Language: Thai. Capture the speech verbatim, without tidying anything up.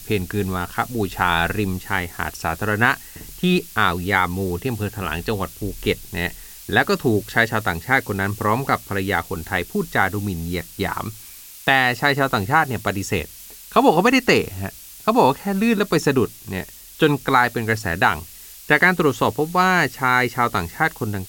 เพนคืนมาฆบูชาริมชายหาดสาธารณะที่อ่าวยามูที่อำเภอถลางจังหวัดภูเก็ตนะแล้วก็ถูกชายชาวต่างชาติคนนั้นพร้อมกับภรรยาคนไทยพูดจาดูหมิ่นเหยียดหยามแต่ชายชาวต่างชาติเนี่ยปฏิเสธเขาบอกเขาไม่ได้เตะฮะเขาบอกว่าแค่ลื่นแล้วไปสะดุดเนี่ยจนกลายเป็นกระแสดังจากการตรวจสอบพบว่าชายชาวต่างชาติคนดัง